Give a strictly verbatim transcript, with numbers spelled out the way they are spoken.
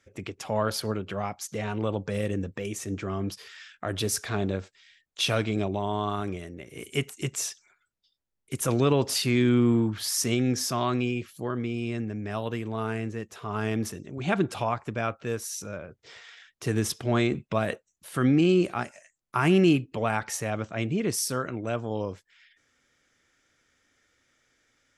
The guitar sort of drops down a little bit and the bass and drums are just kind of chugging along. And it's, it's, it's a little too sing-songy for me in the melody lines at times. And we haven't talked about this uh, to this point, but for me, I, I need Black Sabbath. I need a certain level of